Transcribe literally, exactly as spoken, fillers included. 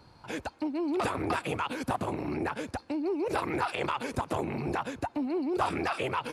Dum da ima, da boom da, dum da ima, da boom da, dum da ima,